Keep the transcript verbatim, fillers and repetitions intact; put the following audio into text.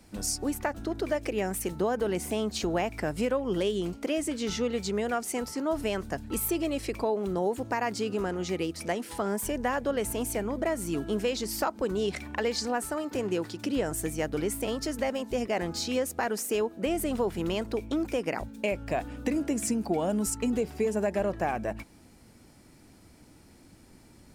O Estatuto da Criança e do Adolescente, o ECA, virou lei em treze de julho de mil novecentos e noventa e significou um novo paradigma nos direitos da infância e da adolescência no Brasil. Em vez de só punir, a legislação entendeu que crianças e adolescentes devem ter garantias para o seu desenvolvimento integral. ECA, trinta e cinco anos em defesa da garotada.